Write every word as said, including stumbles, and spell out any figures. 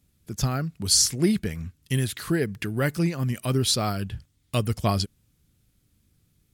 at the time, was sleeping in his crib directly on the other side of the closet.